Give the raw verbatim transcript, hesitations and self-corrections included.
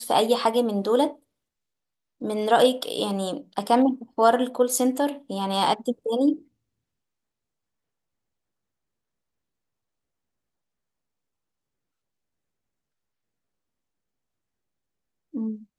في اي حاجة من دولت؟ من رأيك يعني اكمل في حوار الكول سنتر، يعني اقدم تاني؟ مم.